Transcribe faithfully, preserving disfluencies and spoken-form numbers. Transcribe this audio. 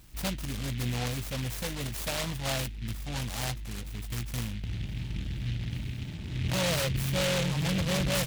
attempted it with the noise, so I'm going to say what it sounds like before and after, so stay tuned. Alright, so I'm on the road right